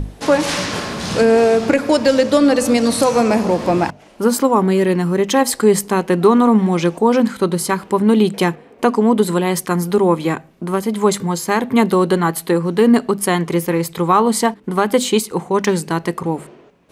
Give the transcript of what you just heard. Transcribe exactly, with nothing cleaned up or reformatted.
Приходили донори з мінусовими групами. За словами Ірини Горячевської, стати донором може кожен, хто досяг повноліття та кому дозволяє стан здоров'я. двадцять восьмого серпня до одинадцятої години у центрі зареєструвалося двадцять шість охочих здати кров.